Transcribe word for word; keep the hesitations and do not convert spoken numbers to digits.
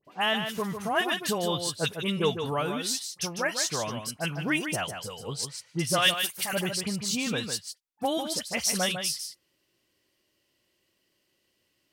And from private tours of indoor grows to restaurants and retail tours designed for cannabis consumers, Forbes estimates